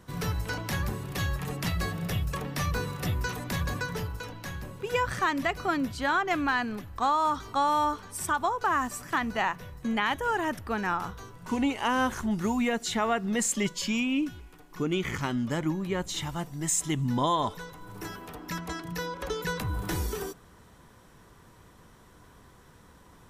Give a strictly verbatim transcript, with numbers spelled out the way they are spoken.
بیا خنده کن جان من، قاه قاه ثواب است خنده ندارد گناه. کنی اخم رویت شود مثل چی؟ کنی خنده رویت شود مثل ماه.